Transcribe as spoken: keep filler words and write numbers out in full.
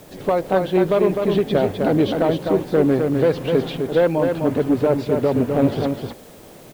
ale także i warunki życia dla mieszkańców. Chcemy wesprzeć remont, modernizację domu.